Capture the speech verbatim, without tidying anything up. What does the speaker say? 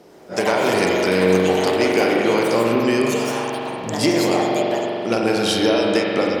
Laterales entre Costa Rica y los Estados Unidos lleva la necesidad de plantar